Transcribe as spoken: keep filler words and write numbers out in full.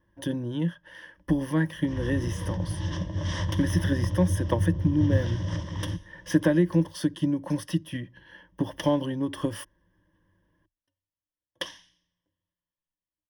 tenir pour vaincre une résistance. Mais cette résistance, c'est en fait nous-mêmes. C'est aller contre ce qui nous constitue pour prendre une autre forme.